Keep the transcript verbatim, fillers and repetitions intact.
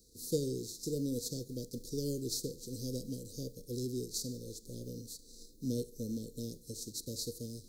phase, today I'm going to talk about the polarity switch and how that might help alleviate some of those problems, might or might not, I should specify.